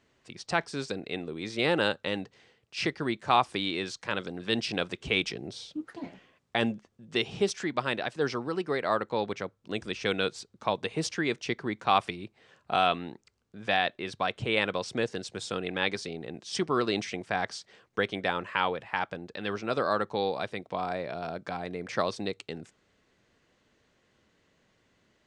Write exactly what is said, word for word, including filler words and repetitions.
Northeast Texas and in Louisiana, and chicory coffee is kind of an invention of the Cajuns. Okay. And the history behind it, there's a really great article, which I'll link in the show notes, called The History of Chicory Coffee, um, that is by Kay Annabelle Smith in Smithsonian Magazine, and super really interesting facts breaking down how it happened. And there was another article, I think, by a guy named Charles Nick in